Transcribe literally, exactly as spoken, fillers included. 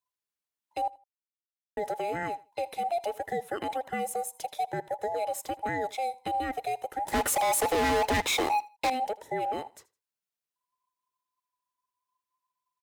Today, it can be difficult for enterprises to keep up with the latest technology and navigate the complexities of A I adoption and deployment.